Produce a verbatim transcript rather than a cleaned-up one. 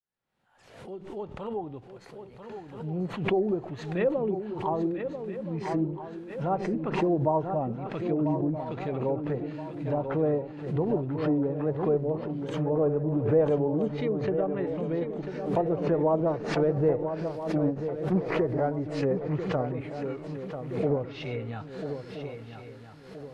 Od, od prvog do posljednjeg. Nisu to uvijek uspevali, ali mislim, znate, ipak je ovo Balkan, ipak je ovo jugoistok Evrope. Dakle, dobro duše u Engleskoj su morali da budu dve revolucije u sedamnaestom veku, pa da se vlada svede u putske granice ustavnih ovlašćenja.